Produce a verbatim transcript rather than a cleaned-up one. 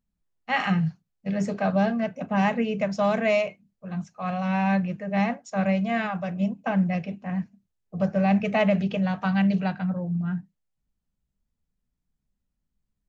Ah, ah, dulu suka banget tiap hari, tiap sore pulang sekolah gitu kan. Sorenya badminton dah kita. Kebetulan kita ada bikin lapangan di belakang rumah.